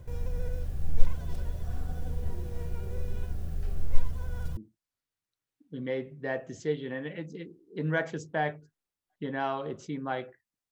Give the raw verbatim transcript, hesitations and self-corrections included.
We made that decision, and it's it, in retrospect, you know, it seemed like